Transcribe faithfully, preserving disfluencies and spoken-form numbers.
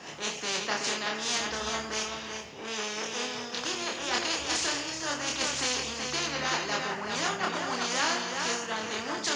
este estacionamiento donde eh, eso hizo de que se integra la comunidad, una comunidad que durante muchos